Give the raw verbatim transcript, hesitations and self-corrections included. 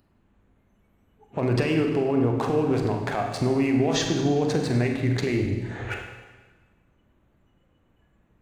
On the day you were born, your cord was not cut, nor were you washed with water to make you clean.